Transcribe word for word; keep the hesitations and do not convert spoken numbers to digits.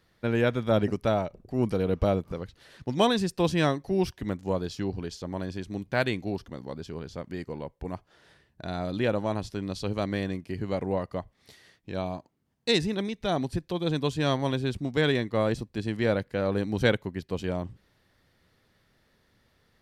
Eli jätetään niinku tää kuuntelijoiden päätettäväksi. Mut mä olin siis tosiaan kuusikymmentävuotisjuhlissa. Mä olin siis mun tädin kuusikymmentävuotisjuhlissa viikonloppuna. Ää, Liedon vanhassa linnassa hyvä meininki, hyvä ruoka. Ja ei siinä mitään, mut sit totesin tosiaan, mä olin siis mun veljen kanssa, istuttiin siinä vierekkäin ja oli mun serkkukin tosiaan